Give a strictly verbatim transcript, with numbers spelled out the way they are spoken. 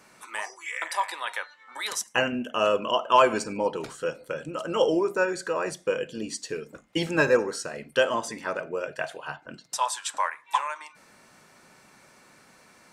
Man, oh, yeah. I'm talking like a real... And um, I, I was the model for, for not, not all of those guys, but at least two of them. Even though they're all the same. Don't ask me how that worked, that's what happened. Sausage party, you know what I mean?